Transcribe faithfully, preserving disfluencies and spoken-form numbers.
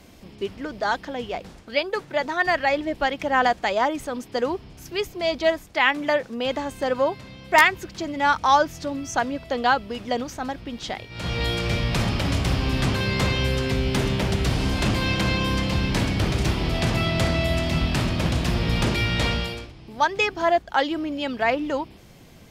బిడ్లు దాఖలయ్యాయి. రెండు ప్రధాన రైల్వే పరికరాల తయారీ సంస్థలు స్విస్ మేజర్ స్టాండ్లర్ మేధా సర్వో, ఫ్రాన్స్కు చెందిన ఆల్స్టోమ్ సంయుక్తంగా బిడ్లను సమర్పించాయి. వందే భారత్ అల్యూమినియం రైళ్లు